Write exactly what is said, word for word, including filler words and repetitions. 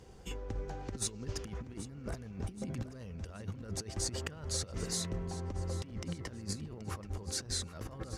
Somit bieten wir Ihnen einen individuellen dreihundertsechzig Grad Service. Die Digitalisierung von Prozessen erfordert